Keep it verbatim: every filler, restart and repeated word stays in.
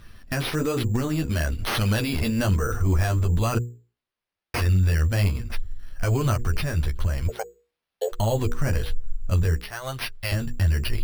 As for those brilliant men, so many in number, who have the blood in their veins, I will not pretend to claim all the credit of their talents and energy.